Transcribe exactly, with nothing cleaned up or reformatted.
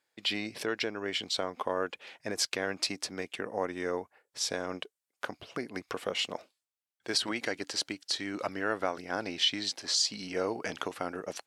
G third generation sound card, and it's guaranteed to make your audio sound completely professional. This week I get to speak to Amira Valiani. She's the C E O and co-founder of